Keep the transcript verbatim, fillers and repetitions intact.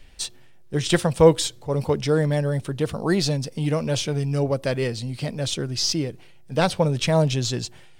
There's different folks, quote unquote, gerrymandering for different reasons, and you don't necessarily know what that is, and you can't necessarily see it. And that's one of the challenges is